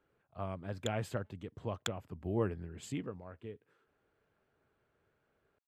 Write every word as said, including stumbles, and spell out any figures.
um, as guys start to get plucked off the board in the receiver market.